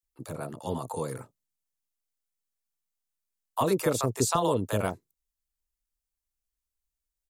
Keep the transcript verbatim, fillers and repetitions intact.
Salonperän oma koira. Alikersantti Salonperä